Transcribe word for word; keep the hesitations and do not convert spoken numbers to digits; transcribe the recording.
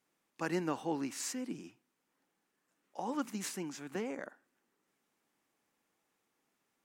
But in the holy city, all of these things are there.